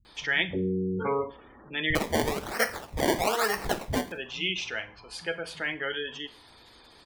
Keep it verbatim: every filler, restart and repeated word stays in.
string, and then you're going to to the G string. So skip a string, go to the G.